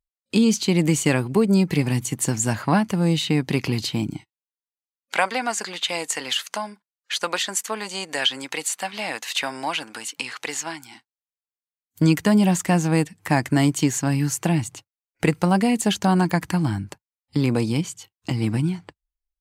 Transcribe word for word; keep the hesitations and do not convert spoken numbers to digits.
и из череды серых будней превратиться в захватывающее приключение. Проблема заключается лишь в том, что большинство людей даже не представляют, в чем может быть их призвание. Никто не рассказывает, как найти свою страсть. Предполагается, что она как талант. Либо есть, либо нет.